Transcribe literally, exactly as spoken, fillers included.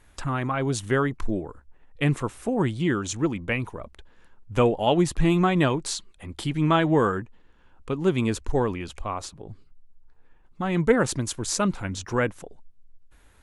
time I was very poor, and for four years really bankrupt, though always paying my notes and keeping my word, but living as poorly as possible. My embarrassments were sometimes dreadful.